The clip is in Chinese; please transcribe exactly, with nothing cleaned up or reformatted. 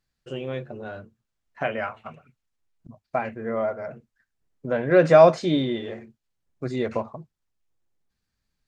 是因为可能太凉了嘛，饭是热的，冷热交替估计也不好。